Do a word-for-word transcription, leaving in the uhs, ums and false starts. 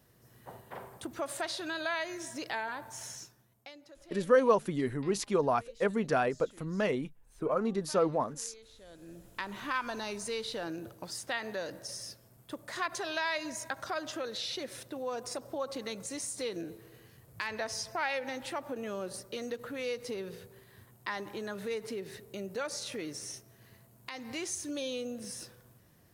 To professionalize the arts, it is very well for you who risk your life every day, but for me, who only did so once, and harmonization of standards, to catalyze a cultural shift towards supporting existing and aspiring entrepreneurs in the creative and innovative industries. And this means